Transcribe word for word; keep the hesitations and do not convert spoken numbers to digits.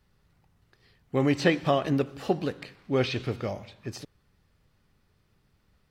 When we take part in the public worship of God, it's